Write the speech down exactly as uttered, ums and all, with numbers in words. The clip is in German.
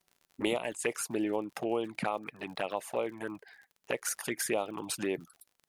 Mehr als sechs Millionen Polen kamen in den darauffolgenden sechs Kriegsjahren ums Leben.